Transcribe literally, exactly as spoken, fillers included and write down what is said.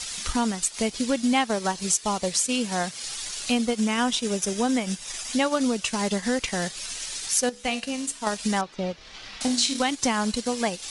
promised that he would never let his father see her, and that now she was a woman, no one would try to hurt her. So Thakin's heart melted, and she went down to the lake